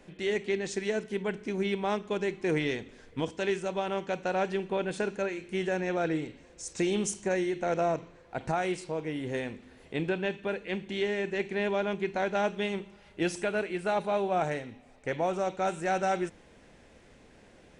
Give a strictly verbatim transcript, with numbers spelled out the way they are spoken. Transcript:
TA नशरियात की बढ़ती हुई मांग को देखते हुए मुख्तलिफ ज़बानों का तराजुम को नशर की जाने वाली स्ट्रीम्स का ये तादाद अट्ठाईस हो गई है। इंटरनेट पर एम टी ए देखने वालों की तादाद में इस कदर इजाफा हुआ है कि बहुत ज़्यादा